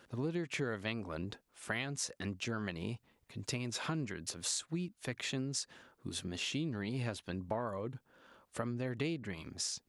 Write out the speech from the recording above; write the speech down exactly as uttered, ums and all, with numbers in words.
The literature of England, France, and Germany contains hundreds of sweet fictions whose machinery has been borrowed from their daydreams.